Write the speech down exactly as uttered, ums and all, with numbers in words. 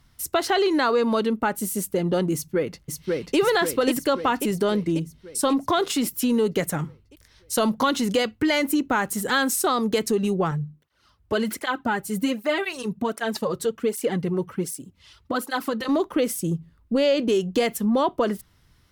especially now where modern party system don dey spread spread even as political parties don dey, some countries still no get am. Some countries get plenty parties and some get only one. Political parties dey very important for autocracy and democracy, but na for democracy wey dey get more political